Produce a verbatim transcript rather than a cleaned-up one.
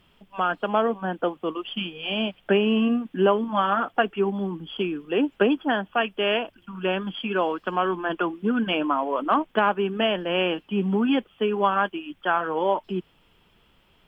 မှာကျမတို့မှန်တုံဆိုလို့ရှိရင်ဘိန်းလုံးဝစိုက်ပျိုးမှုမရှိဘူးလေဘိန်းချံစိုက်တဲ့လူလည်းမရှိတော့ကျမတို့မှန်တုံမြို့နယ်မှာပေါ့နော်ဒါပေမဲ့လည်းဒီမူရစ်စေဝါဒီကြတော့ဒီ